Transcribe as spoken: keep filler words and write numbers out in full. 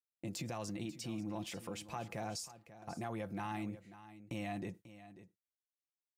In two thousand eighteen, we launched our first podcast. Uh, now we have nine, and it, and it